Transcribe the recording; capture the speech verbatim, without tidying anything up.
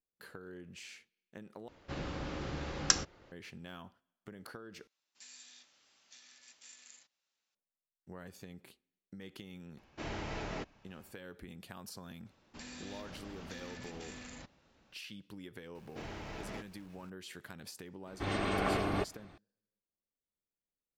encourage, and a lot of generation now, but encourage where I think making, you know, therapy and counseling largely available, cheaply available, is going to do wonders for kind of stabilizing to some extent.